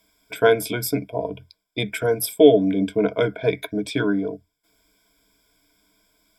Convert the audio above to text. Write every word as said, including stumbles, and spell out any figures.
translucent pod, it transformed into an opaque material.